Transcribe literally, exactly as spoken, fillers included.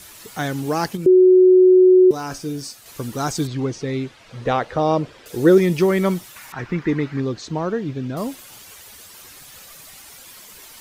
I am rocking glasses from glasses U S A dot com. Really enjoying them. I think they make me look smarter, even though